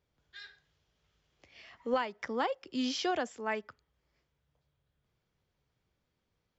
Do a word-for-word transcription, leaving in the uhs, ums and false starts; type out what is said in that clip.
лайк лайк и еще раз лайк